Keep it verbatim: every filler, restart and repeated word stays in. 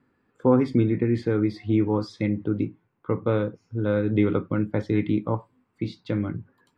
For his military service he was sent to the propeller development facility of Fischamend.